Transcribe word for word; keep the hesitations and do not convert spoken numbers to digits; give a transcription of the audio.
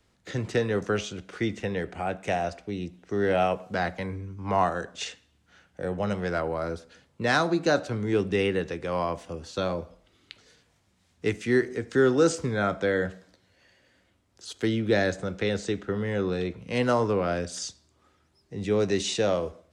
Contender versus Pretender podcast we threw out back in March, or whenever that was. Now we got some real data to go off of. So if you're if you're listening out there, it's for you guys in the Fantasy Premier League and otherwise. Enjoy this show.